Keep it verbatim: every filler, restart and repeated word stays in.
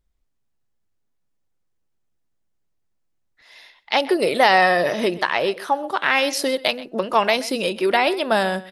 An cứ nghĩ là hiện tại không có ai suy đang vẫn còn đang suy nghĩ kiểu đấy, nhưng mà